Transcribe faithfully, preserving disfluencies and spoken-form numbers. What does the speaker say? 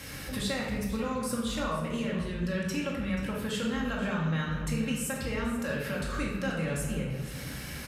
Försäkringsbolag som Chubb erbjuder till och med professionella brandmän till vissa klienter för att skydda deras egen.